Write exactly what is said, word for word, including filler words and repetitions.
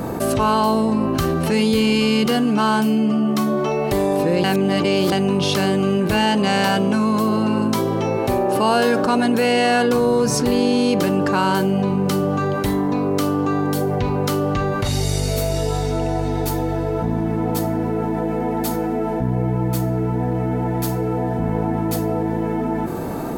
Frau für jeden Mann, für die Menschen, wenn er nur vollkommen wehrlos lieben kann.